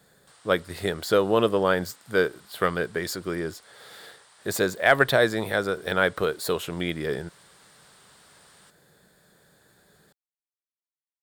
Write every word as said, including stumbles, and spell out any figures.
like the hymn. So one of the lines that's from it basically is, it says, advertising has a, and I put social media in.